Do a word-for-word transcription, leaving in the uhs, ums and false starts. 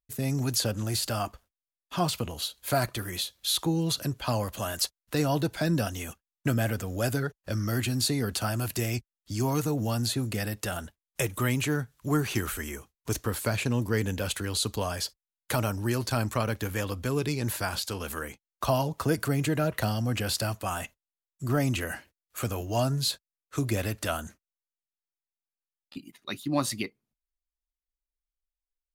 everything would suddenly stop. Hospitals, factories, schools, and power plants, they all depend on you. No matter the weather, emergency, or time of day, you're the ones who get it done. At Grainger, we're here for you with professional-grade industrial supplies. Count on real-time product availability and fast delivery. Call, click Grainger dot com, or just stop by. Grainger, for the ones who get it done. Like, he wants to get